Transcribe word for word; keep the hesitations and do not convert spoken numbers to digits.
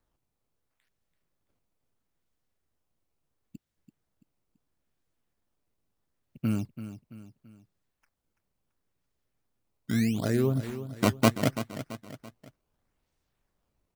مم. مم. ايوه.